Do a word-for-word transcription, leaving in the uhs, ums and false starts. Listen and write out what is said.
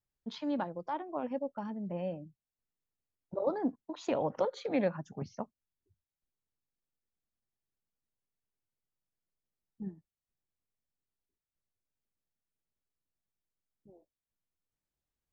취미 말고 다른 걸 해볼까 하는데, 너는 혹시 어떤 취미를 가지고 있어? 응, 응,